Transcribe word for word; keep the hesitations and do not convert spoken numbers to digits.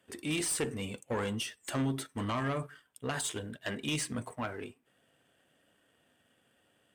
East Sydney, Orange, Tumut, Monaro, Lachlan and East Macquarie.